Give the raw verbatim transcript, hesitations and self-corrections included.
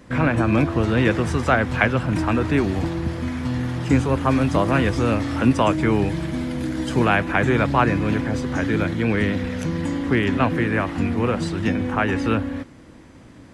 看了一下门口人也都是在排着很长的队伍，听说他们早上也是很早就出来排队了，八点钟就开始排队了，因为会浪费掉很多的时间，他也是。